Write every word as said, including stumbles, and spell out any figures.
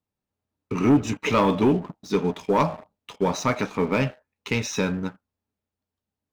Rue du Plan d'Eau, zéro trois, trois cent quatre-vingts Quinssaines